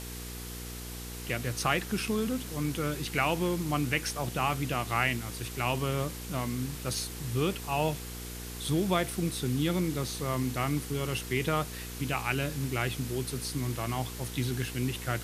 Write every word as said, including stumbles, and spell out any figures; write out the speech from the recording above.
ja, der Zeit geschuldet und äh, ich glaube, man wächst auch da wieder rein. Also ich glaube, ähm, das wird auch so weit funktionieren, dass ähm, dann früher oder später wieder alle im gleichen Boot sitzen und dann auch auf diese Geschwindigkeit